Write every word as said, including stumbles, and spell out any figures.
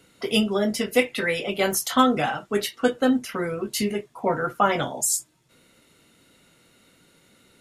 England to victory against Tonga, which put them through to the quarter-finals.